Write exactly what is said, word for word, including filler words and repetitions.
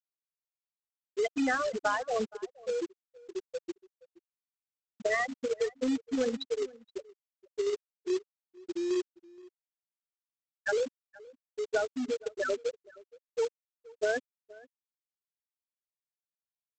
Now the Bible that is influential. Welcome to the